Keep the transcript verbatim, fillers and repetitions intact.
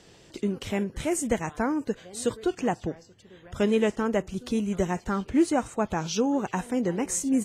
Une crème très hydratante sur toute la peau. Prenez le temps d'appliquer l'hydratant plusieurs fois par jour afin de maximiser